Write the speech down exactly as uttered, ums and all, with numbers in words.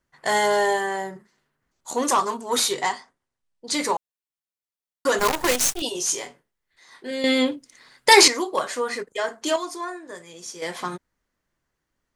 呃，红枣能补血，这种可能会信一些。嗯，但是如果说是比较刁钻的那些方。